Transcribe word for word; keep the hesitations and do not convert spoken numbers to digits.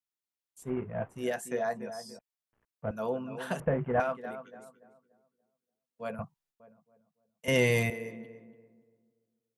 Sí, así hace años, cuando aún se alquilaban películas. Bueno, eh,